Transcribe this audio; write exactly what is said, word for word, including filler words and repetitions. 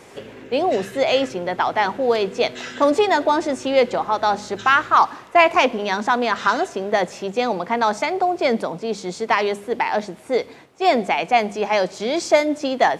零五四 A 型的导弹护卫舰。统计呢，光是七月九号到十八号在太平洋上面航行的期间，我们看到山东舰总计实施大约四百二十次舰载战机还有直升机的